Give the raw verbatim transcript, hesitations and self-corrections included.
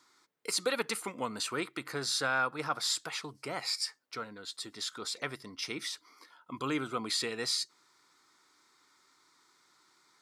It's a bit of a different one this week because uh, we have a special guest joining us to discuss everything Chiefs. And believe us when we say this,